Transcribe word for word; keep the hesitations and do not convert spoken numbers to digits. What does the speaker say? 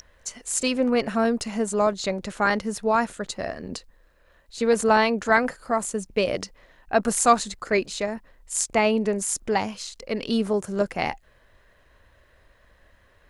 Stephen went home to his lodging to find his wife returned. She was lying drunk across his bed, a besotted creature, stained and splashed and evil to look at.